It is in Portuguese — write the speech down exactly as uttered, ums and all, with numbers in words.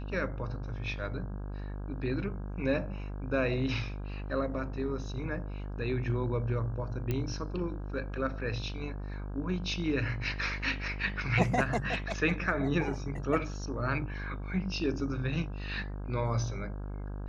que a porta tá fechada do Pedro, né? Daí ela bateu assim, né? Daí o Diogo abriu a porta bem só pelo, pela frestinha. Oi, tia. Sem camisa, assim, todo suado. Oi, tia, tudo bem? Nossa, né?